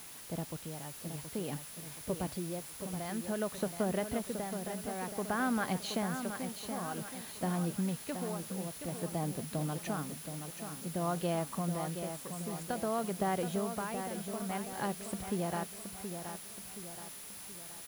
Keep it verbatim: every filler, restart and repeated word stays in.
Det rapporterar T C. På partiets konvent höll också förre presidenten Barack Obama ett känslofullt tal där han gick mycket hårt åt president Donald Trump. Idag är konventets sista dag där Joe Biden formellt accepterat